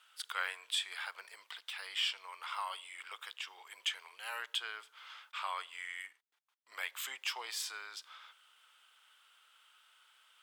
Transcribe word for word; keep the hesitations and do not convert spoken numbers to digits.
It's going to have an implication on how you look at your internal narrative, how you make food choices.